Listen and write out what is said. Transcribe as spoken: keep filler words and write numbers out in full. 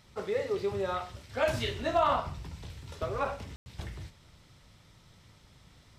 别酒行不行？赶紧的吧，等着。